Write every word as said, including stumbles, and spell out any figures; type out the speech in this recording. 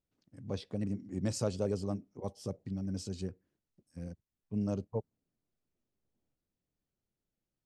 Başka ne bileyim mesajlar yazılan WhatsApp bilmem ne mesajı. E, bunları top